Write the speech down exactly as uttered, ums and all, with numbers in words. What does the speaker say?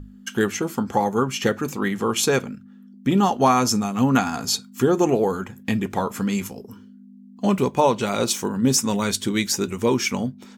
Scripture from Proverbs chapter three, verse seven. Be not wise in thine own eyes, fear the Lord, and depart from evil. I want to apologize for missing the last two weeks of the devotional.